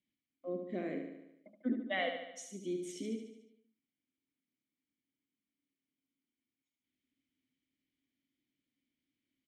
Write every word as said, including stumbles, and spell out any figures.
Okay. E tu li vedi questi tizi?